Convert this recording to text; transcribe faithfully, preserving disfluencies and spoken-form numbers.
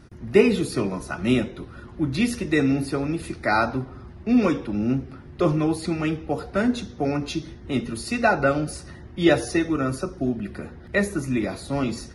Desde o seu lançamento, o Disque Denúncia Unificado um oito um tornou-se uma importante ponte entre os cidadãos e a segurança pública. Estas ligações